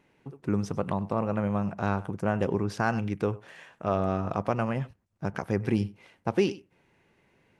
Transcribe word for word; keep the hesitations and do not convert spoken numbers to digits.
Belum sempat nonton karena memang, eee, kebetulan ada urusan gitu, eee, apa namanya, eee, Kak Febri. Tapi